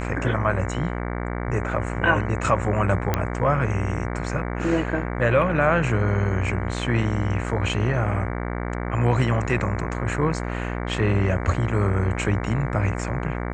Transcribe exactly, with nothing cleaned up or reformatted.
traiter la maladie, des travaux, ah. des travaux en laboratoire et tout ça. D'accord. Mais alors là, je, je me suis forgé à, à m'orienter dans d'autres choses. J'ai appris le trading, par exemple.